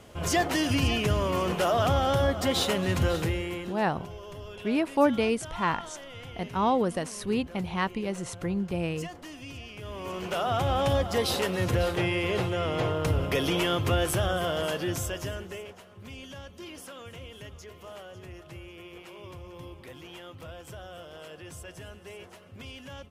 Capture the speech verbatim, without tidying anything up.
Well, three or four days passed, and all was as sweet and happy as a spring day.